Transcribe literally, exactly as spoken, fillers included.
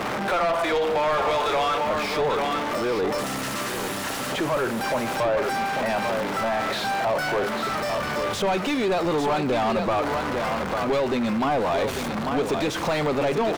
Cut off the old bar, weld it on. Short, really. two hundred twenty-five amp max output. So I give you that little rundown about welding in my life with the disclaimer that I don't